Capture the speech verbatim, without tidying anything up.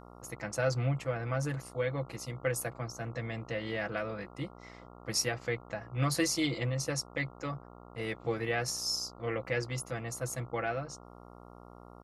pues te cansabas mucho, además del fuego que siempre está constantemente ahí al lado de ti, pues sí afecta. No sé si en ese aspecto eh, podrías, o lo que has visto en estas temporadas,